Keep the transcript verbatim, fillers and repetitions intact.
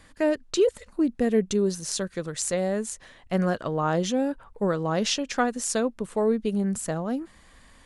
Uh, do you think we'd better do as the circular says and let Elijah or Elisha try the soap before we begin selling?